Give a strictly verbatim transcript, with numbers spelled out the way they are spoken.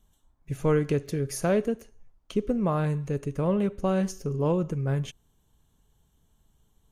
Before you get too excited, keep in mind that it only applies to low dimension.